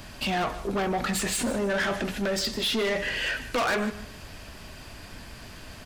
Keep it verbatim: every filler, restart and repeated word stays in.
out way more consistently than I have been for most of this year, but I'm